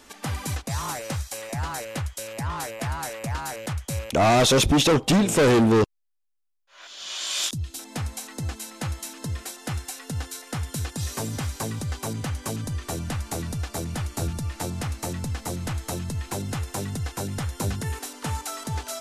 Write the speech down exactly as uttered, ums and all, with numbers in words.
Ah, så spis dog dild for helvede.